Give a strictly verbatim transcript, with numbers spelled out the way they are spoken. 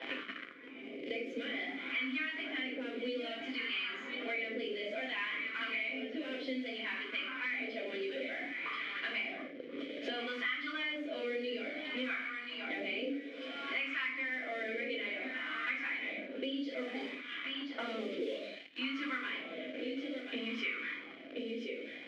They smile. And here at the County Club, we love to do games. We're going to play this or that. Okay, two options, and you have to pick. All right, whichever one you prefer. Okay. So Los Angeles or New York? New York. Or New York. Okay. X Factor or American Idol? X Factor. Beach or pool? Beach or pool? YouTube or mine? YouTube or mine? YouTube. YouTube.